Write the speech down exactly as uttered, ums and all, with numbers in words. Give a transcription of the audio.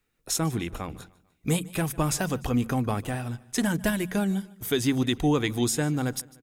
sans vous les prendre. Mais quand vous pensez à votre premier compte bancaire, tu sais, dans le temps à l'école, là, vous faisiez vos dépôts avec vos scènes dans la petite